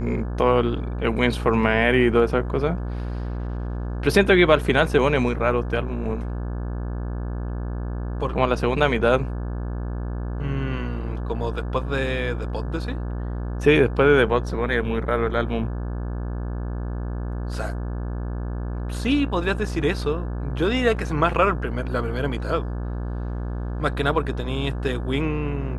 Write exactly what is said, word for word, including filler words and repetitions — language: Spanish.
mm, todo el, el Wings for Mary y todas esas cosas. Pero siento que para el final se pone muy raro este álbum, weón. Por como la segunda mitad. Mm, como después de The Pod, ¿sí? Sí, después de The Pod se pone muy raro el álbum. O sea, sí, podrías decir eso. Yo diría que es más raro el primer, la primera mitad. Más que nada porque tenía este Wing